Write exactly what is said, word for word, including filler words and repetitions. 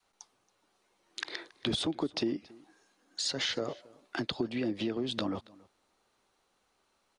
De son côté, Sacha introduit un virus dans leur